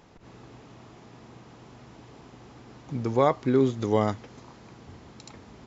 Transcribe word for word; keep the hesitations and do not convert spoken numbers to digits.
два плюс два